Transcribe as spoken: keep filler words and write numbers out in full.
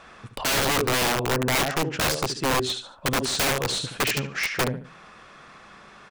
Title of law where natural justice is of itself a sufficient restraint.